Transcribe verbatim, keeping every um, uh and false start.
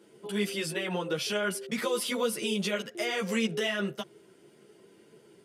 with his name on the shirts because he was injured every damn time.